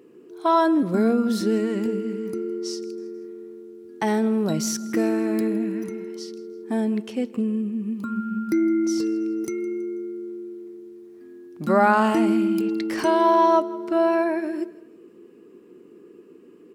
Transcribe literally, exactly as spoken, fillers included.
on roses and whiskers and kittens, bright copper